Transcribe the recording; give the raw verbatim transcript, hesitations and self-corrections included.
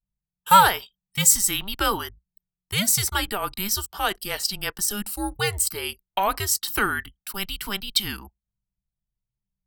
Hi, this is Amy Bowen. This is my Dog Days of Podcasting episode for Wednesday, August third, twenty twenty-two.